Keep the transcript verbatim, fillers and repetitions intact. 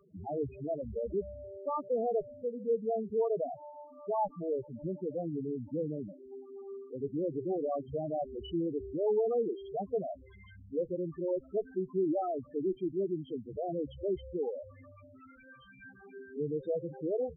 Now it's eleven budget. Soccer had a pretty good young quarterback. Sophomore from Pennsylvania named Joe Namath. Well, the Georgia Bulldogs found out for sure that Joe Willie was stepping up. Look at him throw it fifty-two yards to Richard Livingston for Banner's first score. In the second quarter,